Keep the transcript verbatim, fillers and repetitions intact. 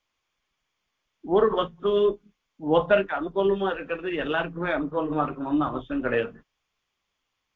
ஒரு வஸ்து ஒருத்தருக்கு அனுகூலமா இருக்கிறது எல்லாருக்குமே அனுகூலமா இருக்கணும்னு அவசியம் கிடையாது.